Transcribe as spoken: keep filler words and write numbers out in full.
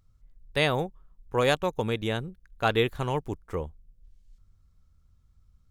তেওঁ প্ৰয়াত কমেডিয়ান কাদেৰ খানৰ পুত্ৰ।